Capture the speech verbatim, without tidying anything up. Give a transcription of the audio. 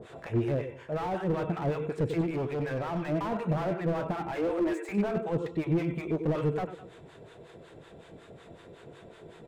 कही है। राज्य निर्वाचन आयोग के सचिव योगेंद्र राम ने आज भारत निर्वाचन आयोग ने सिंगल पोस्ट ईवीएम की उपलब्धता